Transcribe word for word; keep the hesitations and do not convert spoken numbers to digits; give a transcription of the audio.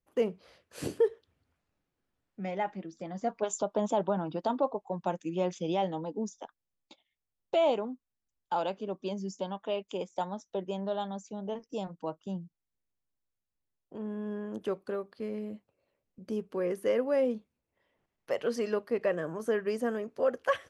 Sí. Mela, pero usted no se ha puesto a pensar, bueno, yo tampoco compartiría el cereal, no me gusta. Pero, ahora que lo pienso, ¿usted no cree que estamos perdiendo la noción del tiempo aquí? Mm, yo creo que di puede ser, güey. Pero si lo que ganamos es risa, no importa.